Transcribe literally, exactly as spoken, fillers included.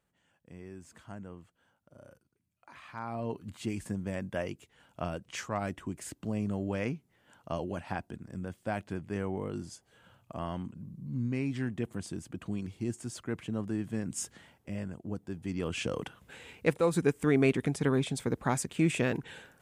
is kind of uh, how Jason Van Dyke uh, tried to explain away uh, what happened, and the fact that there was um, major differences between his description of the events and what the video showed. If those are the three major considerations for the prosecution,